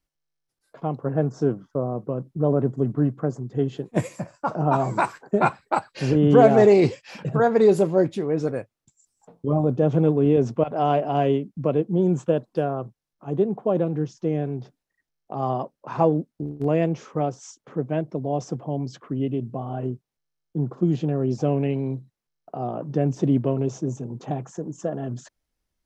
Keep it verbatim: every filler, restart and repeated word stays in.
comprehensive uh, but relatively brief presentation. Um, the, brevity, uh, brevity is a virtue, isn't it? Well, it definitely is. But I, I but it means that uh, I didn't quite understand uh, how land trusts prevent the loss of homes created by inclusionary zoning, uh, density bonuses, and tax incentives.